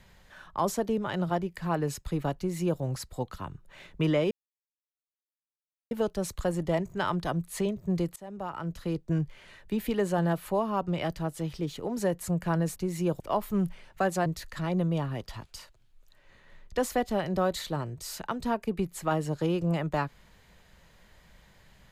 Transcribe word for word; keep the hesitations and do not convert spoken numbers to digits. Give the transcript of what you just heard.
Außerdem ein radikales Privatisierungsprogramm. Milei wird das Präsidentenamt am zehnten Dezember antreten. Wie viele seiner Vorhaben er tatsächlich umsetzen kann, ist die offen, weil sein keine Mehrheit hat. Das Wetter in Deutschland. Am Tag gebietsweise Regen, im Berg